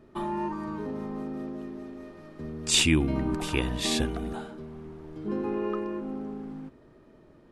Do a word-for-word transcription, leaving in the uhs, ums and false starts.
秋天深了。